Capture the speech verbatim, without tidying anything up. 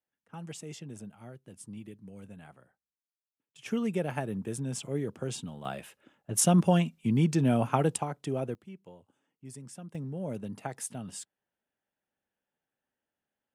conversation is an art that's needed more than ever. To truly get ahead in business or your personal life, at some point you need to know how to talk to other people using something more than text on a screen.